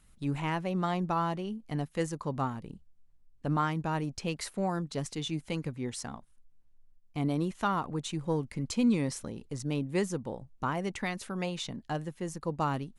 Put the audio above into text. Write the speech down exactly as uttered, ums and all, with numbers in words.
You have a mind-body and a physical body. The mind-body takes form just as you think of yourself. And any thought which you hold continuously is made visible by the transformation of the physical body